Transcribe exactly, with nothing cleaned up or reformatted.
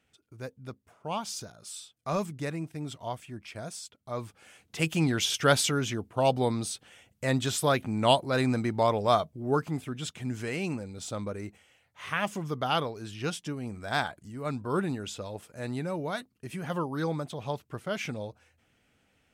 that the process of getting things off your chest, of taking your stressors, your problems, and just like not letting them be bottled up, working through just conveying them to somebody, half of the battle is just doing that. You unburden yourself. And you know what? If you have a real mental health professional,